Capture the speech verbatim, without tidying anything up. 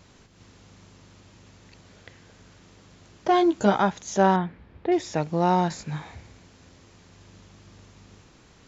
танька овца ты согласна